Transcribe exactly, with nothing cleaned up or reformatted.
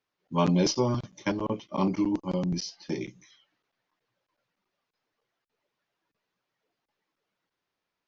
Vanessa cannot undo her mistake.